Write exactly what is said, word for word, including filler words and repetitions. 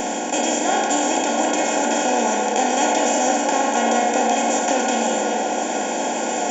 It is not easy to put your foot forward and let yourself come under public scrutiny.